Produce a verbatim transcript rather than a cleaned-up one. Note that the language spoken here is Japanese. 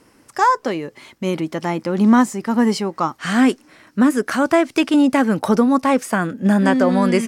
かというメールいただいております。いかがでしょうか。はい、まず顔タイプ的に多分子供タイプさんなんだと思うんです。